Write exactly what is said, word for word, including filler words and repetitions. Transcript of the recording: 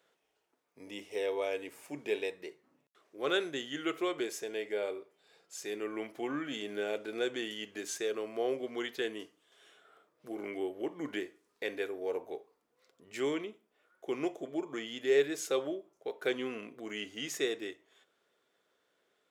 ndi heewani fudde leɗɗe. Wonande yillotoɓe Sénégal seeno lumpol ina adanaɓe yidde seeno mawngo Mauritanie ɓurgo woɗɗude e nder worgo. Joni ko nokku ɓurɗo yiɗede sabu ko kañum ɓuri hiisede